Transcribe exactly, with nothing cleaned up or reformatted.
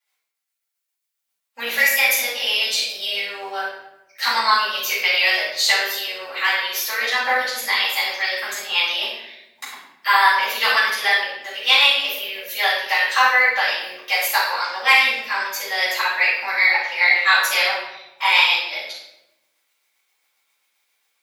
When you first get to the page, you come along a YouTube video that shows you how to use Story Jumper, which is nice and it really comes in handy. Um, if you don't want to do that at the beginning, if you feel like you got it covered but you get stuck along the way, you can come to the top right corner up here, How To, and